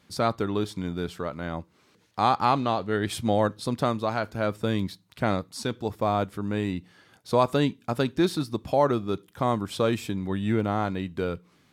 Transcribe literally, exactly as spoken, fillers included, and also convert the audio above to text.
that's out there listening to this right now, I, I'm not very smart. Sometimes I have to have things kind of simplified for me. So I think I think this is the part of the conversation where you and I need to